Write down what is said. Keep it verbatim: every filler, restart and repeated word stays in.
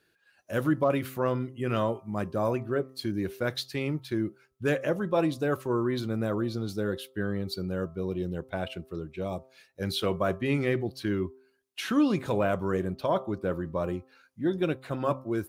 Everybody from, you know, my dolly grip to the effects team to the, everybody's there for a reason. And that reason is their experience and their ability and their passion for their job. And so by being able to truly collaborate and talk with everybody, you're going to come up with